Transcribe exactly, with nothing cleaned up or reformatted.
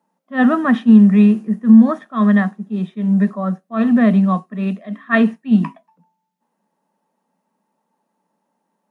Turbomachinery is the most common application because foil bearings operate at high speed.